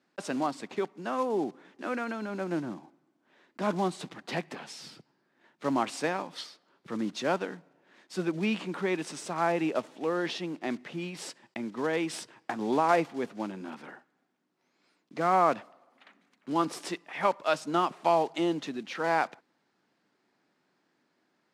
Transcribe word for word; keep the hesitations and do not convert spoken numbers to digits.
and wants to kill. No, no, no, no, no, no, no, no. God wants to protect us from ourselves, from each other, so that we can create a society of flourishing and peace and grace and life with one another. God wants to help us not fall into the trap